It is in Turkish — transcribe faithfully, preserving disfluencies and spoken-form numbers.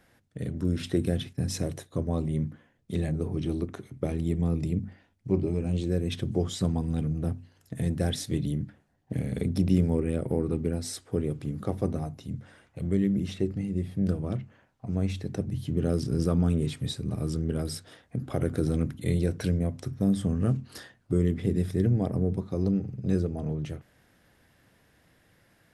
E, bu işte gerçekten sertifikamı alayım, ileride hocalık belgemi alayım. Burada öğrencilere işte boş zamanlarımda e, ders vereyim. E, gideyim oraya, orada biraz spor yapayım, kafa dağıtayım. Ya böyle bir işletme hedefim de var. Ama işte tabii ki biraz zaman geçmesi lazım. Biraz para kazanıp e, yatırım yaptıktan sonra böyle bir hedeflerim var. Ama bakalım ne zaman olacak.